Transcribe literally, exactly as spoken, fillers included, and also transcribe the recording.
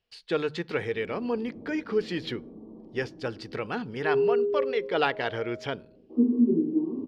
चलचित्र हेरेर म निकै खुसी छु। यस चलचित्रमा मेरा मनपर्ने कलाकारहरू छन्।